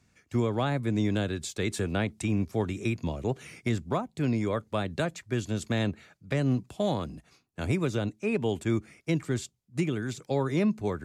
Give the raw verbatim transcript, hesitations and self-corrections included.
to arrive in the United States, a nineteen forty-eight model, is brought to New York by Dutch businessman Ben Pawn. Now, he was unable to interest dealers or importers